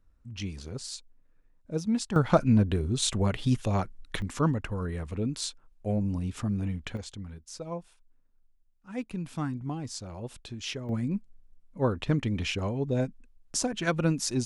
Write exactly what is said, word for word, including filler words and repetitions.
Jesus. As Mister Hutton adduced what he thought confirmatory evidence only from the New Testament itself, I confined myself to showing, or attempting to show, that such evidence is